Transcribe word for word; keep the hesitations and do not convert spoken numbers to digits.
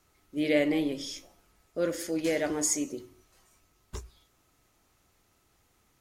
Di leɛnaya-k ur reffu ara a Sidi.